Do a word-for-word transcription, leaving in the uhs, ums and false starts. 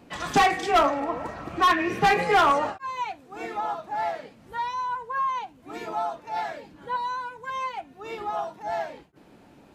Thank you! Nannies, thank you! We won't pay! No way! We won't pay! No way! We won't pay!